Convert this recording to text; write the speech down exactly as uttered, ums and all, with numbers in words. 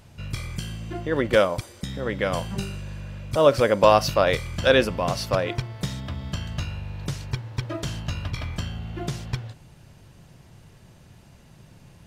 Here we go. Here we go. That looks like a boss fight. That is a boss fight.